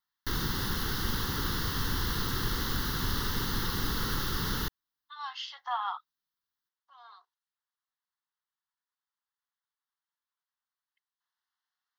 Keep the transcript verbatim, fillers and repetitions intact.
啊，是的，嗯。